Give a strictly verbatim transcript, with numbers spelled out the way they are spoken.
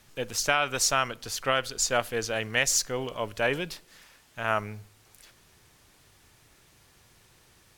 at the start of the psalm, it describes itself as a maskil of David. Um,